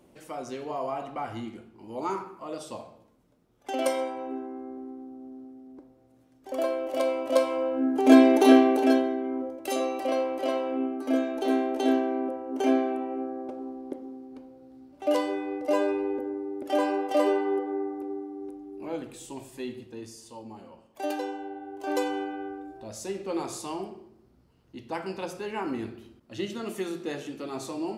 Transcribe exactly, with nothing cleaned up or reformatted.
fazer o auá de barriga. Vamos lá? Olha só. Olha que som feio que tá esse sol maior. Tá sem entonação e tá com trastejamento. A gente ainda não fez o teste de entonação não,